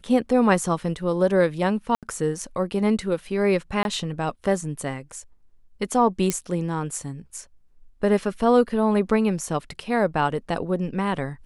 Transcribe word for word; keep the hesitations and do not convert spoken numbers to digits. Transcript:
Can't throw myself into a litter of young foxes or get into a fury of passion about pheasants' eggs. It's all beastly nonsense. But if a fellow could only bring himself to care about it, that wouldn't matter.